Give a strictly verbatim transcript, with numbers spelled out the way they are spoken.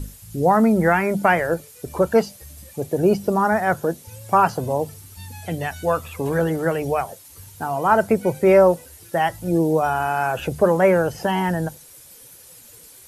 warming, drying fire the quickest with the least amount of effort possible, and that works really, really well. Now, a lot of people feel that you uh, should put a layer of sand in.